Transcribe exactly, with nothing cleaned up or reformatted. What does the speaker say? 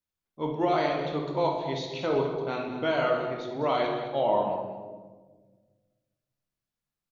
O'Brien took off his coat and bared his right arm.